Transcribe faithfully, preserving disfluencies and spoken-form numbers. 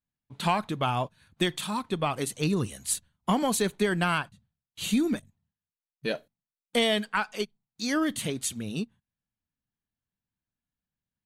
talked about, they're talked about as aliens, almost if they're not human. Yeah. And I, it irritates me